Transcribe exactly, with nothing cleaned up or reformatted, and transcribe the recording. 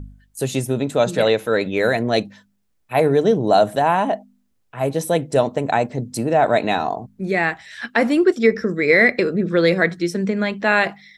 So she's moving to Australia yeah. for a year. And like, I really love that. I just like, don't think I could do that right now. Yeah. I think with your career, it would be really hard to do something like that